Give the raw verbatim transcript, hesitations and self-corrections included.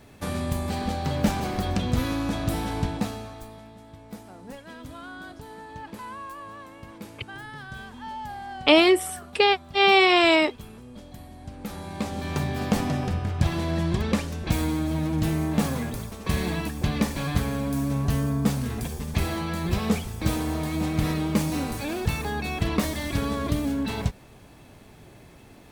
Es que